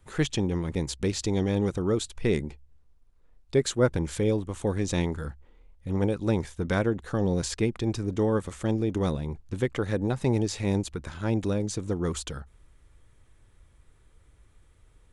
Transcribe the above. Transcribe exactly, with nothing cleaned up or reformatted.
Christendom against basting a man with a roast pig. Dick's weapon failed before his anger, and when at length the battered colonel escaped into the door of a friendly dwelling, the victor had nothing in his hands but the hind legs of the roaster.